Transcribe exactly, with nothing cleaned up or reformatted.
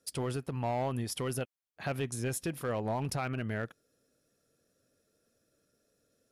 stores at the mall and these stores that have existed for a long time in America.